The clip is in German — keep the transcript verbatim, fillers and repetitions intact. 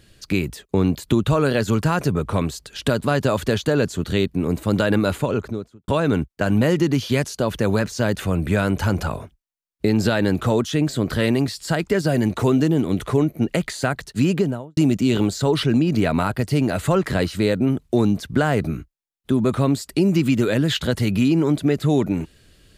geht und du tolle Resultate bekommst, statt weiter auf der Stelle zu treten und von deinem Erfolg nur zu träumen, dann melde dich jetzt auf der Website von Björn Tantau. In seinen Coachings und Trainings zeigt er seinen Kundinnen und Kunden exakt, wie genau sie mit ihrem Social-Media-Marketing erfolgreich werden und bleiben. Du bekommst individuelle Strategien und Methoden,